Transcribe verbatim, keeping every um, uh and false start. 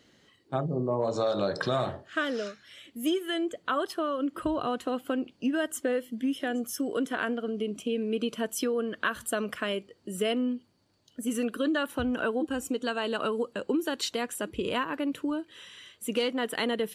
Hallo Laura Seiler, klar. Hallo. Sie sind Autor und Co-Autor von über zwölf Büchern zu unter anderem den Themen Meditation, Achtsamkeit, Zen. Sie sind Gründer von Europas mittlerweile Euro- äh, umsatzstärkster P R-Agentur. Sie gelten als einer der